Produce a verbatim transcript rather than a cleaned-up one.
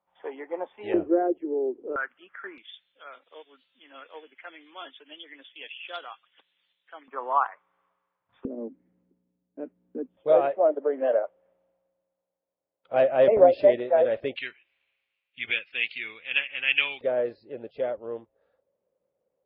So you're going to see yeah. a gradual uh, decrease uh, over, you know, over the coming months, and then you're going to see a shut-off come July. So that, that's, well, I just wanted to bring that up. I, I hey, appreciate right, it, and I think you're. You bet. Thank you. And I, and I know guys in the chat room.